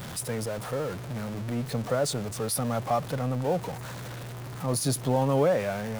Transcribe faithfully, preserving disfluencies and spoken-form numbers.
things I've heuld. You know, the beat compressor, the first time I popped it on the vocal, I was just blown away. I,